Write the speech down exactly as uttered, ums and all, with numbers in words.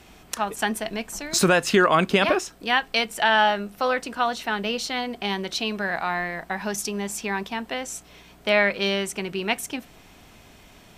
called Sunset Mixer. So that's here on campus? Yep, yep. It's um, Fullerton College Foundation and the Chamber are, are hosting this here on campus. There is going to be Mexican